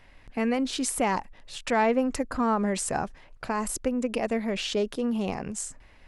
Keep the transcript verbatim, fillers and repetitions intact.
And then she sat, striving to calm herself, clasping together her shaking hands.